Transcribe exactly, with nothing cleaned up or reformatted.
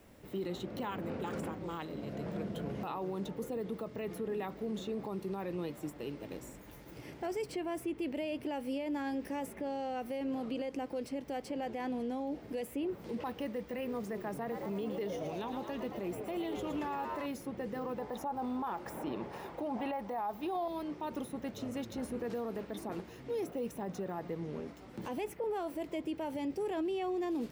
Fire și chiar ne plac sarmalele de Crăciun. Au început să reducă prețurile acum și în continuare nu există interes. Auziți ceva City Break la Viena în caz că avem bilet la concertul acela de anul nou? Găsim? Un pachet de trei nopți de cazare cu mic dejun la un hotel de trei stele în jur la trei sute de euro de persoană maxim. Cu un bilet de avion patru sute cincizeci - cinci sute de euro de persoană. Nu este exagerat de mult. Aveți cumva oferte tip aventură? Mie una nu-mi